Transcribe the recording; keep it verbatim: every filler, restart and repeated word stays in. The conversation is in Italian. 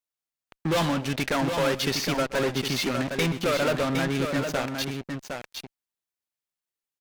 L'uomo giudica un po' eccessiva tale decisione e implora la donna di ripensarci.